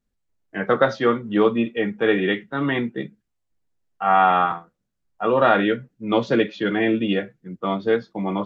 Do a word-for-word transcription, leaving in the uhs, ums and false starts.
En esta ocasión yo di- entré directamente a- al horario, no seleccioné el día, entonces como no